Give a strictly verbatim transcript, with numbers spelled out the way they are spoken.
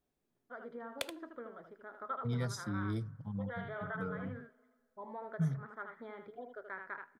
Kak, jadi aku kan sebel nggak sih kak? Kakak punya Iya sih, masalah. Terus ngomong ada orang lain belum. ngomong ke masalahnya dia ke kakak.